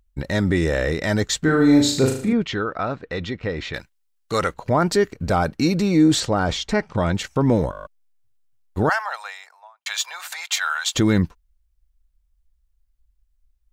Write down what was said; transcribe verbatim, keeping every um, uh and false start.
an M B A, and experience the future of education. Go to quantic dot e d u slash TechCrunch for more. Grammarly launches new features to improve